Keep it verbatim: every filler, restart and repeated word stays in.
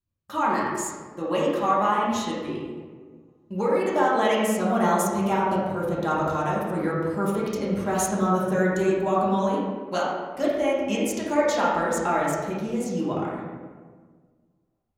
CarMax, the way car buying should be. Worried about letting someone else pick out the perfect avocado for your perfect impress them on the third date guacamole? Well, good thing Instacart shoppers are as picky as you are.